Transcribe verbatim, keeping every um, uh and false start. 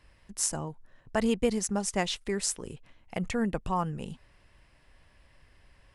So, but he bit his mustache fiercely and turned upon me.